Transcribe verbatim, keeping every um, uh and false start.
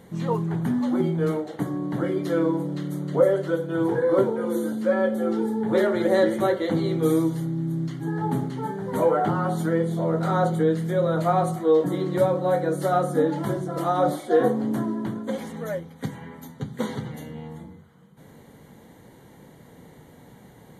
Children, renew, renew. Where's the new? Good news and bad news. Weary heads like an emu. Or an ostrich. Or an ostrich. Feeling hostile. Eat you up like a sausage. This is our shit. Right.